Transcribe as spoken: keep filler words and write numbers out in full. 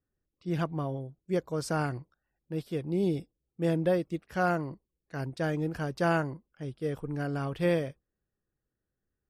ที่รับเหมาเวียกก่อสร้างในเขตนี้แม้นได้ติดค้างการจ่ายเงินค่าจ้างให้แก่คนงานลาวแท้